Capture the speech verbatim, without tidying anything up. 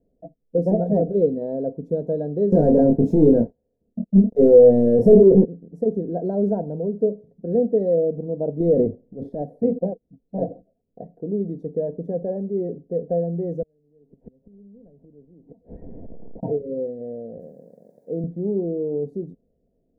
Poi si mangia bene, eh, la cucina thailandese è una gran cucina. Eh, sai che, sai che la, la osanna molto presente Bruno Barbieri, lo chef. Sì, certo, Eh, certo. ecco, lui dice che la cucina thailandi- te- thailandese è la migliore cucina, quindi mi ha incuriosito. E, e in più, sì,